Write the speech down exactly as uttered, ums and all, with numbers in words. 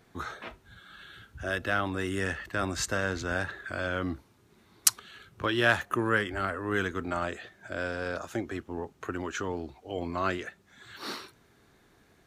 uh, down the uh, down the stairs there. Um, but yeah, great night, really good night. Uh, I think people were up pretty much all all night.